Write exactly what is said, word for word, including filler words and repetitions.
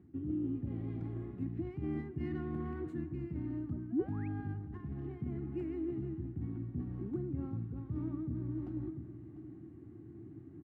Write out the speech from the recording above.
Depended on to give love I can't give when you're gone.